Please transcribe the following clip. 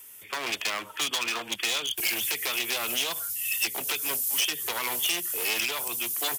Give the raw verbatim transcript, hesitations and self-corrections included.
On était un peu dans les embouteillages. Je sais qu'arriver à Niort, c'est complètement bouché, c'est ralenti. Et l'heure de pointe